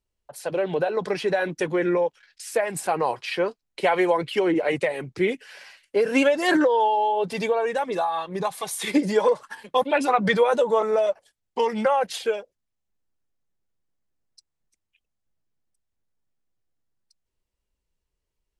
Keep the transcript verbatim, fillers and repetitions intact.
Però il modello precedente, quello senza notch, che avevo anch'io ai ai tempi, e rivederlo, ti dico la verità, mi dà, mi dà fastidio. Ormai sono abituato col, col notch.